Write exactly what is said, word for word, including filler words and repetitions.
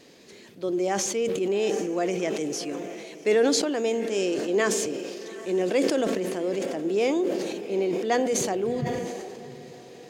donde A C E tiene lugares de atención. Pero no solamente en A C E, en el resto de los prestadores también, en el plan de salud